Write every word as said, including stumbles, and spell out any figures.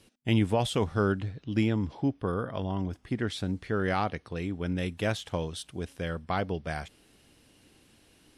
And you've also heard Liam Hooper along with Peterson periodically when they guest host with their Bible Bash.